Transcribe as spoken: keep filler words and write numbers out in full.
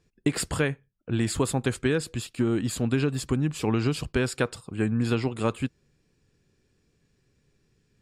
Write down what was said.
exprès les soixante F P S puisqu'ils sont déjà disponibles sur le jeu sur P S quatre via une mise à jour gratuite.